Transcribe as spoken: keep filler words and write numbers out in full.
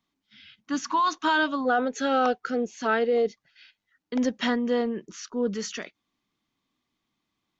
The school is part of the Lamar-Consolidated Independent School District.